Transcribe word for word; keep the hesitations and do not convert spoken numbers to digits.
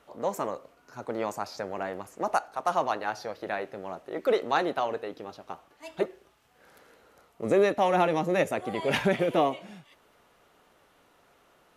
動作の確認をさせてもらいます。また肩幅に足を開いてもらってゆっくり前に倒れていきましょうか。はい、はい、もう全然倒れはりますね、さっきに比べると。